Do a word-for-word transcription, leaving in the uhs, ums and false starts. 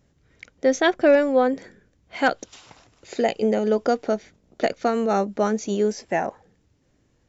the south Korean won held flat in the local perf platform while bonds yields fell